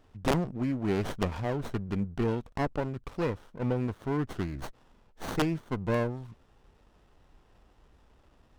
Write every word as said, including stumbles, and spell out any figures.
Don't we wish the house had been built up on the cliff among the fir trees, safe above